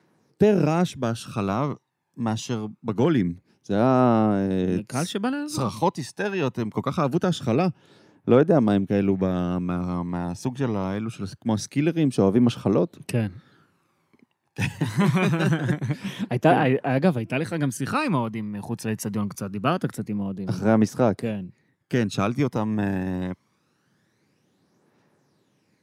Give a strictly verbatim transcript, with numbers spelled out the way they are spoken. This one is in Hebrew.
יותר רעש בהשחלה מאשר בגולים. זה היה... קל שבא לעזור. צרחות היסטריות, הם כל כך אהבו את ההשחלה. לא יודע מה הם כאלו מה, מהסוג של האלו, של, כמו הסקילרים שאוהבים השחלות. כן. הייתה, אגב, הייתה לך גם שיחה עם האוהדים מחוץ לאצטדיון קצת, דיברת קצת עם האוהדים. אחרי המשחק. כן. כן, שאלתי אותם...